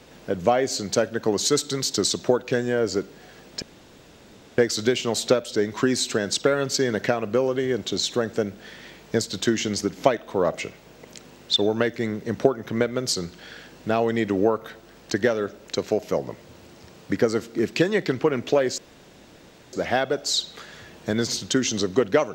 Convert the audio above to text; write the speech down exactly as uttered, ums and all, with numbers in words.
advice and technical assistance to support Kenya as it takes additional steps to increase transparency and accountability and to strengthen institutions that fight corruption. So we're making important commitments, and now we need to work together to fulfill them. Because if, if Kenya can put in place the habits and institutions of good governance,